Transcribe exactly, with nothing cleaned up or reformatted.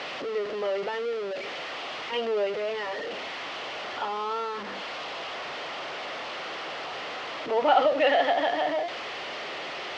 Được mời bao nhiêu người? Hai người thôi à? À, bố vợ không?